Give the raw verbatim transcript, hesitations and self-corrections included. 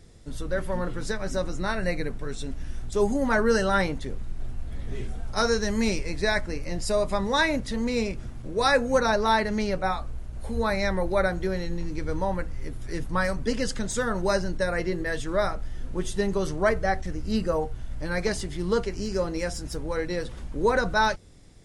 And so therefore I'm going to present myself as not a negative person. So who am I really lying to? Me. Other than me, exactly. And so if I'm lying to me, why would I lie to me about who I am or what I'm doing in any given moment if, if my biggest concern wasn't that I didn't measure up, which then goes right back to the ego. And I guess if you look at ego in the essence of what it is, what about